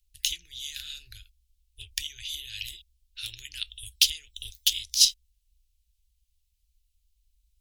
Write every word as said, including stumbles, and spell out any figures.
tiimu y'eihanga Opiyo Hillary hamwe na Okello Oketch.